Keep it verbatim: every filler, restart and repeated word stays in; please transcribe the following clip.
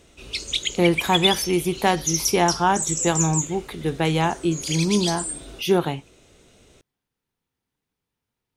Elle traverse les États du Ceará, du Pernambouc, de Bahia et du Minas Gerais.